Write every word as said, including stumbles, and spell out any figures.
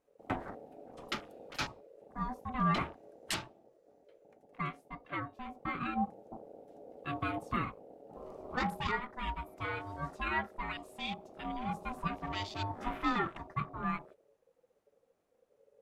Close the door. Press the pouches button. And then start. Once the autoclave is done, you will tear off the receipt and use this information to fill out the clipboard.